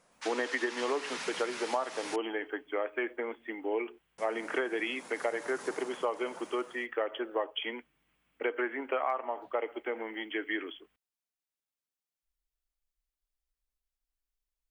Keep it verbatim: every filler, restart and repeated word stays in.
Un epidemiolog și un specialist de marcă în bolile infecțioase este un simbol al încrederii pe care cred că trebuie să o avem cu toții, că acest vaccin reprezintă arma cu care putem învinge virusul.